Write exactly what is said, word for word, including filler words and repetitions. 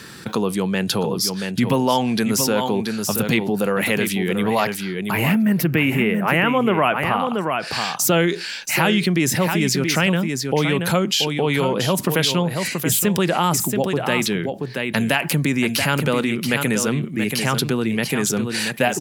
circle of your mentors. Of your mentors. You belonged in you the belonged circle in the of the people that are ahead of you, and you were like, you, and you I am like, meant to be here. I am on the right path. I am on the right path. So, so how you can be as healthy as your trainer, as your or your coach, or your, or your health professional, your health professional is simply to ask, simply what, would to ask what would they do? What would they do? And that can be the and accountability mechanism, the accountability mechanism that